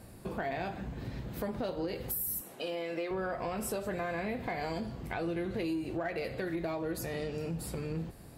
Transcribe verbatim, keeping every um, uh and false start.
crab from Publix, and they were on sale for nine ninety a pound. I literally paid right at thirty dollars and some